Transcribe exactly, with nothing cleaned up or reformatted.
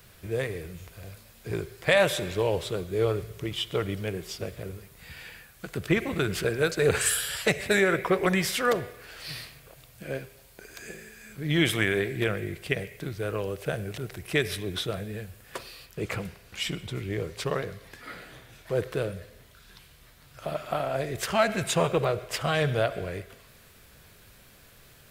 today. And uh, the pastors all said they ought to preach thirty minutes, that kind of thing. But the people didn't say that. They, they ought to quit when he's through. Uh, usually, they, you know, you can't do that all the time. You let the kids loose on you. They come shooting through the auditorium. But uh, I, I, it's hard to talk about time that way.